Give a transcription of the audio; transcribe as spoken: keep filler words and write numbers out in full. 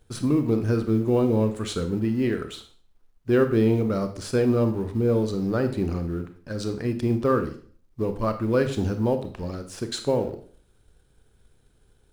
This movement has been going on for seventy years, there being about the same number of mills in nineteen hundred as in eighteen thirty, though population had multiplied sixfold.